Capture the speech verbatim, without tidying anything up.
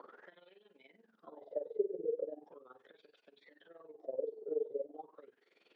Paral·lelament, a la xarxa també podem trobar altres extensions realitzades per gent molt qualificada.